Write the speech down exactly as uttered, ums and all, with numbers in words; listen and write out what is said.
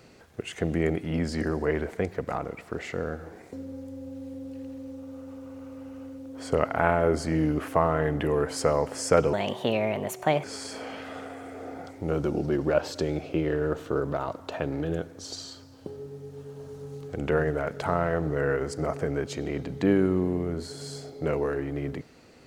which can be an easier way to think about it for sure. So as you find yourself settling here in this place, know that we'll be resting here for about ten minutes. And during that time, there is nothing that you need to do, there's nowhere you need to